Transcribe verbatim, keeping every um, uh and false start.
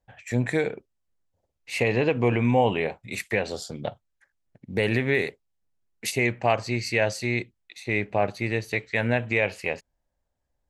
Çünkü şeyde de bölünme oluyor iş piyasasında. Belli bir şey partiyi siyasi şey partiyi destekleyenler diğer siyasi.